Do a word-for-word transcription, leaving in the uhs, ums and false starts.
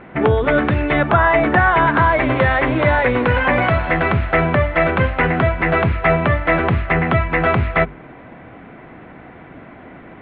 Бұл өзіңе пайда, ай, ай, ай.